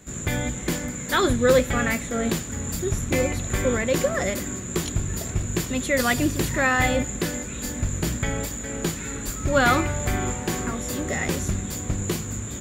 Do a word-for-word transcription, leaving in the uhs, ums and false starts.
That was really fun, actually. This looks pretty good. Make sure to like and subscribe. Well, I'll see you guys.